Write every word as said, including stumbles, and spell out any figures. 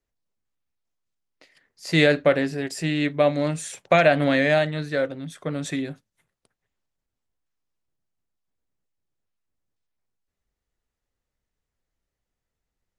Sí, al parecer sí vamos para nueve años de habernos conocido.